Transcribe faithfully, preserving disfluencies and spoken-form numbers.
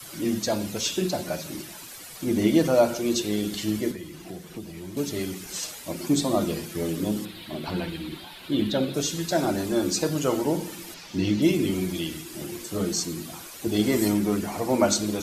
일 장부터 십일 장까지입니다. 이 네 개 단락 중에 제일 길게 되어 있고 또 내용도 제일 풍성하게 되어 있는 단락입니다. 이 일 장부터 십일 장 안에는 세부적으로 네 개의 내용들이 들어 있습니다. 그 네 개의 내용들을 여러 번 말씀드렸습니다.